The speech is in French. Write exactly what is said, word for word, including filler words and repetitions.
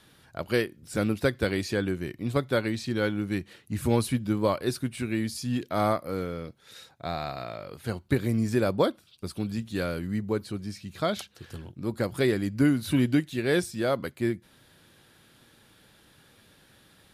Après, c'est un obstacle que tu as réussi à lever. Une fois que tu as réussi à lever, il faut ensuite de voir, est-ce que tu réussis à, euh, à faire pérenniser la boîte? Parce qu'on dit qu'il y a huit boîtes sur dix qui crachent. Totalement. Donc après, il y a les deux, sous les deux qui restent, il y a, bah, que,